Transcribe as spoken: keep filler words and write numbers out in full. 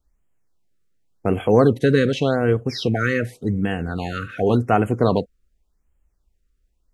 فالحوار ابتدى يا باشا يخش معايا في ادمان. انا حاولت على فكره